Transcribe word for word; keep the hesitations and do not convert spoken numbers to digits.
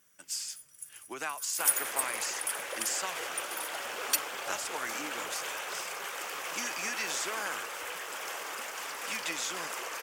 without sacrifice and suffering. That's what our ego says. You, you deserve, you deserve